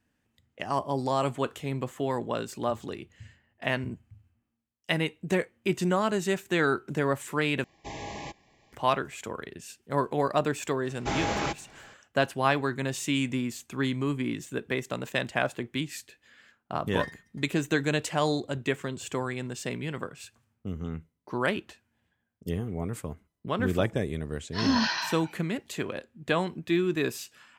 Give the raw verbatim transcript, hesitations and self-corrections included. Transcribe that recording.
a, a lot of what came before was lovely, and and it there it's not as if they're they're afraid of Potter stories or or other stories in the universe. That's why we're gonna see these three movies that based on the Fantastic Beast uh, yeah. book, because they're gonna tell a different story in the same universe. Mm-hmm. Great. Yeah, wonderful. Wonderful. We like that universe. Yeah. So commit to it. Don't do this